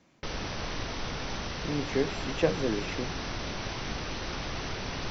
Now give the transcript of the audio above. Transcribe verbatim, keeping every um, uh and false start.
Ничего, сейчас залечу.